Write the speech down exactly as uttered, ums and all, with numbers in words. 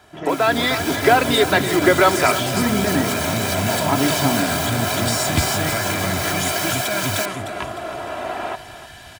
Podanie, zgarnie jednak piłkę bramkarz.